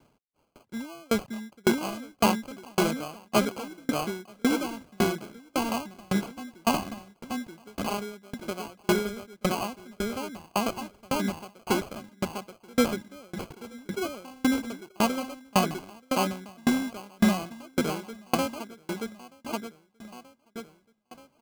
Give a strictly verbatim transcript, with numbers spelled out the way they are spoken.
You are listening to the Honor Concert Theater of the Orchestra of Rudolph Moody, Rudolph Moody, this audiobook provides users with an often format for accessing the publication. The publication is encouraged. It is encouraged of the audiobook project on non-publishers and non-publishers and non-publishers and non-publishers and non-publishers.